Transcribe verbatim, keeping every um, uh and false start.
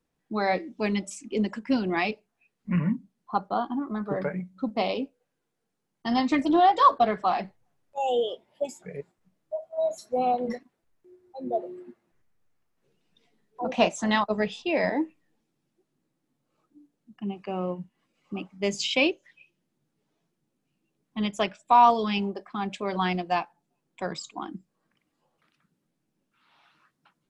where when it's in the cocoon, right? Mm-hmm. Pupa, I don't remember. Pupae. Pupae. And then it turns into an adult butterfly. Hey, Christmas, then another. Okay, so now over here, I'm gonna go make this shape. And it's like following the contour line of that first one.